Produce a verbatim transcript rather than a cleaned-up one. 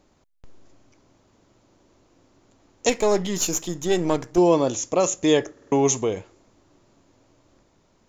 экологический день макдональдс проспект дружбы